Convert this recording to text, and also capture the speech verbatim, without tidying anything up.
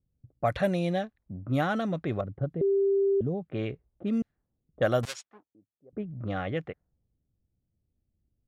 पठनेन ज्ञानमपि वर्धते, लोके किं चलदस्ति इत्यपि ज्ञायते।